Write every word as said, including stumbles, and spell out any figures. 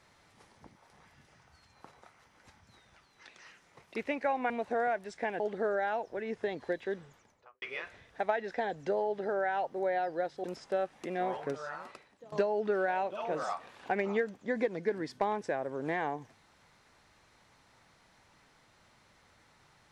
Do you think all mine with her, I've just kind of dulled her out? What do you think, Richard? Again? Have I just kind of dulled her out the way I wrestled and stuff, you know? Dulled her out? Dulled her out, because, I mean, you're, you're getting a good response out of her now.